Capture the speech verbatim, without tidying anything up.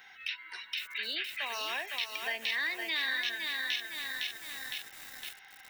B for banana.